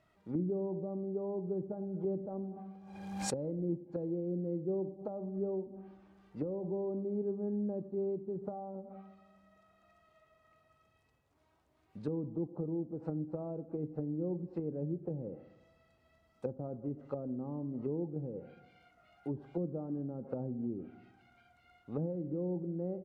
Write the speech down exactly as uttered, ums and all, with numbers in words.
वियोगम योग संज्ञितम सनिश्चयेन योक्तव्यो योगो निर्विण्ण चेतसा। जो दुख रूप संसार के संयोग से रहित है तथा जिसका नाम योग है उसको जानना चाहिए। वह योग ने